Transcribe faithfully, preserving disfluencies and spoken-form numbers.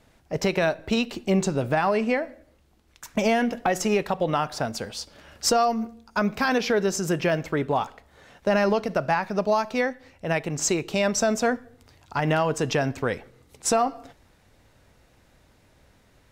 I take a peek into the valley here, and I see a couple knock sensors. So I'm kind of sure this is a Gen three block. Then I look at the back of the block here, and I can see a cam sensor. I know it's a Gen three. So